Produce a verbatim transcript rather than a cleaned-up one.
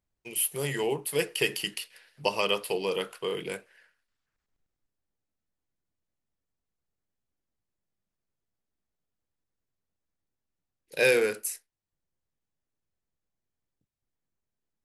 Üstüne yoğurt ve kekik baharat olarak böyle. Evet.